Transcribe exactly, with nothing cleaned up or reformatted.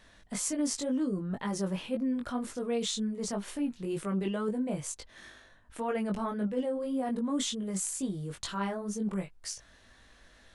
A sinister loom as of a hidden conflagration lit up faintly from below the mist, falling upon a billowy and motionless sea of tiles and bricks.